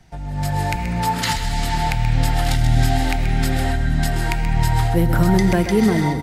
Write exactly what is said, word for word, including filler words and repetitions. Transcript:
Willkommen bei GEMALO.